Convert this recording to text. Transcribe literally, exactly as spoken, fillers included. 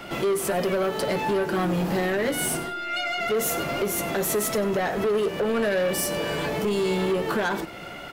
is uh, developed at Eurocom in Paris. This is a system that really honors the craft